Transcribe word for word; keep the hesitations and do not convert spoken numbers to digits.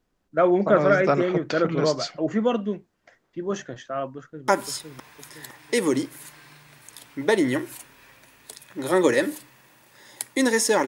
لا وممكن اتفرج خلاص، عليه ده تاني نحطه في وتالت ورابع. الليست. وفي برضه في بوشكاش، تعرف بوشكاش؟ بس Ravi, بوشكاش بوشكاش Evoli, Balignon, Gringolem, une Racer